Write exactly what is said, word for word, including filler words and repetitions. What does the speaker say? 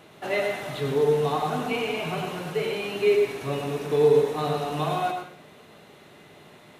जो मांगे हम देंगे, हमको अमान